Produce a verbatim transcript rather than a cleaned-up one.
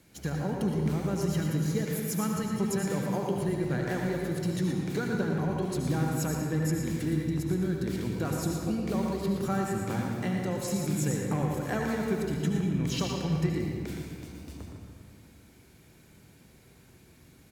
Der Autoliebhaber sichern sich jetzt zwanzig Prozent auf Autopflege bei Area zweiundfünfzig. Gönne deinem Auto zum Jahreszeitenwechsel die Pflege, die es benötigt, und das zu unglaublichen Preisen beim End of Season Sale auf area fünfundfünfzig Bindestrich shop punkt de.